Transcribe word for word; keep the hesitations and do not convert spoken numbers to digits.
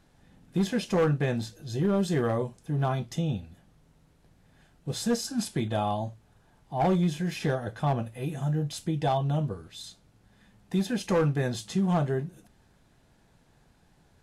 These are stored in bins zero zero through nineteen. With System Speed Dial, all users share a common eight hundred speed dial numbers. These are stored in bins two hundred